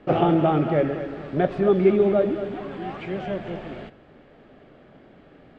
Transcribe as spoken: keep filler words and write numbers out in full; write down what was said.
खानदान कह लो, मैक्सिमम यही होगा जी।